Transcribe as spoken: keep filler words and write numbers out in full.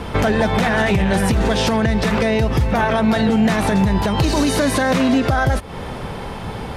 Kalagayan na sitwasyon, nandyan kayo para malunasan. Handang ibuwis ang sarili para